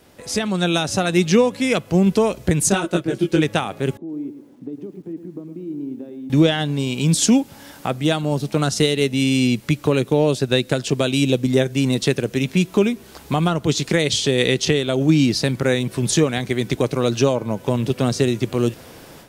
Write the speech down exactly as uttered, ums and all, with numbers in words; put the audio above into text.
Siamo nella sala dei giochi, appunto, pensata per tutte le età, per cui dai giochi per i più bambini, dai due anni in su, abbiamo tutta una serie di piccole cose, dai calciobalilla, biliardini, eccetera, per i piccoli. Man mano poi si cresce e c'è la Wii sempre in funzione, anche ventiquattro ore al giorno, con tutta una serie di tipologie.